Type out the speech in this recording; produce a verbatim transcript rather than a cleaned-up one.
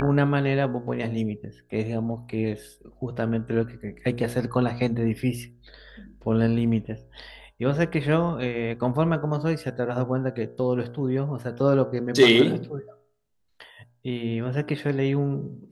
una manera vos ponías límites, que digamos que es justamente lo que que hay que hacer con la gente difícil, poner límites. Y vos sabés que yo, eh, conforme a cómo soy, ya te habrás dado cuenta que todo lo estudio, o sea, todo lo que me pasa lo Sí, estudio. Y vos sabés que yo leí un,